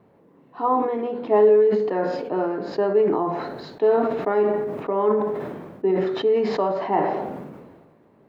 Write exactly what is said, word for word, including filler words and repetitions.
How many calories does a serving of Stir Fried Prawn with Chili Sauce have?